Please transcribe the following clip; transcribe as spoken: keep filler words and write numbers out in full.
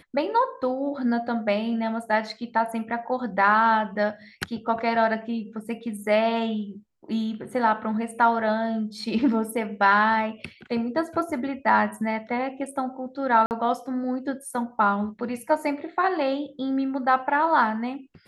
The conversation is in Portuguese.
Bem noturna também, né, uma cidade que tá sempre acordada, que qualquer hora que você quiser ir ir, sei lá, para um restaurante, você vai. Tem muitas possibilidades, né, até questão cultural. Eu gosto muito de São Paulo, por isso que eu sempre falei em me mudar para lá, né.